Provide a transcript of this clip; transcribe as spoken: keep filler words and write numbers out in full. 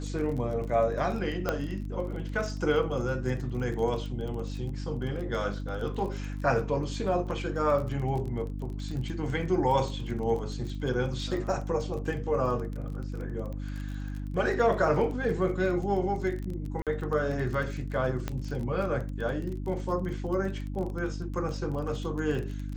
do ser humano, cara. Além daí, obviamente, que as tramas, né, dentro do negócio mesmo, assim, que são bem legais, cara. Eu tô, cara, eu tô alucinado pra chegar de novo, meu. Tô sentindo vendo Lost de novo, assim, esperando chegar a próxima temporada, cara. Vai ser legal. Mas legal, cara, vamos ver, eu vou, vou ver como é que vai, vai ficar aí o fim de semana, e aí, conforme for, a gente conversa por uma semana sobre